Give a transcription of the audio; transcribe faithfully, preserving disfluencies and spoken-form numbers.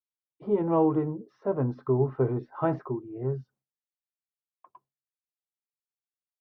He enrolled in Severn School for his high school years.